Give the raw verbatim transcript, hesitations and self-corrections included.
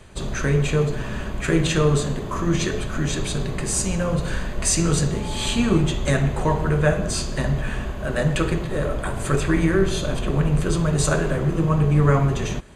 Trade shows, trade shows into cruise ships, cruise ships into casinos, casinos into huge and corporate events, and, and then took it uh, for three years. After winning F I S M, I decided I really wanted to be a realm magician.